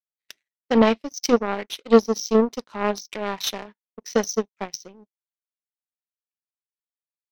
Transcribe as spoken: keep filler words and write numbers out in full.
The knife is too large; it is assumed to cause "drasha" (excessive pressing).